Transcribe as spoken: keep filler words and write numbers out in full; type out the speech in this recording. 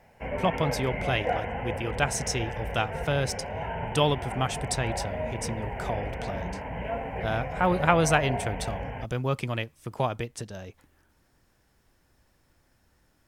plop onto your plate, like with the audacity of that first dollop of mashed potato hitting your cold plate. Uh, how how was that intro, Tom? I've been working on it for quite a bit today.